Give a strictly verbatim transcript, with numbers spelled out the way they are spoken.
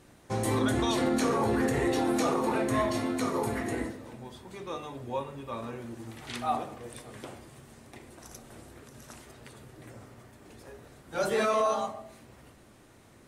뭐 소개도 안 하고 뭐 하는지도 안 알려주고 그러는데? 아, 네, 안녕하세요.